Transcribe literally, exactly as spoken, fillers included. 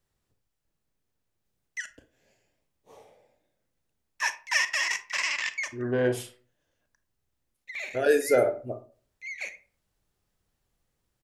ماشي. عايز.